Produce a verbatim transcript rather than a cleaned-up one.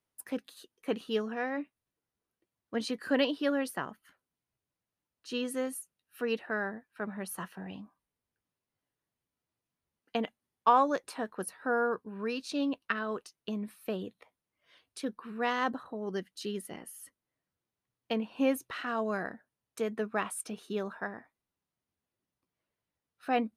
could k could heal her when she couldn't heal herself. Jesus freed her from her suffering. And all it took was her reaching out in faith to grab hold of Jesus, and his power did the rest to heal her. Friend,